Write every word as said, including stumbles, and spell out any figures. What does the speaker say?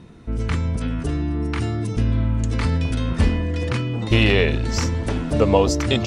He is the most interesting